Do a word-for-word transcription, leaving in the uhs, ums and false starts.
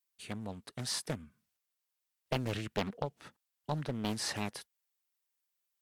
geen mond en stem, en riep hem op om de mensheid